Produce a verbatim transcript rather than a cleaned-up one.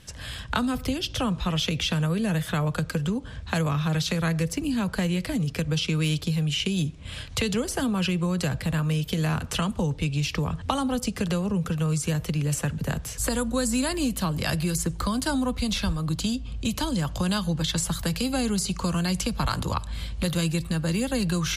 ئەم هەفتەیەش ترامپ هەڕەشەی کشانەوەی لە ڕێکخراوەکە کردو هەروە هەڕەشەی ڕاگررتنی هاوکاریەکانی کرد بە شێوەیەکی هەمیشەیی. تێدرۆس ئاماژەی بەوەدا کە نامەیەکی لە ترامپەوە پێگەیشتووە بەڵام ڕەتیکردەوە ڕوونکردنەوەی زیاتری لەسەر بدات. سەرۆکوەزیرانی ئیتالیا گیۆسپ کۆنتە ئەمڕۆ پێنجشەممە گوتی ئیتالیا قۆناغ و بەشە سەختەکەی ڤایرۆسی کۆڕۆنای تێپەڕاندووە لە دوای گرتنەبەری ڕێگە و